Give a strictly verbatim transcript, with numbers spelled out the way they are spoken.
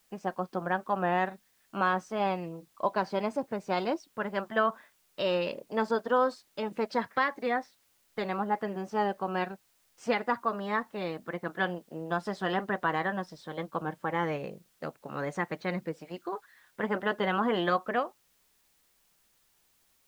que se acostumbran comer más en ocasiones especiales. Por ejemplo, eh, nosotros en fechas patrias tenemos la tendencia de comer ciertas comidas que, por ejemplo, n- no se suelen preparar o no se suelen comer fuera de, de- como de esa fecha en específico. Por ejemplo, tenemos el locro.